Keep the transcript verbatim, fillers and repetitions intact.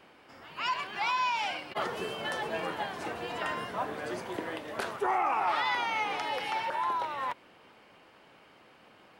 Just get ready to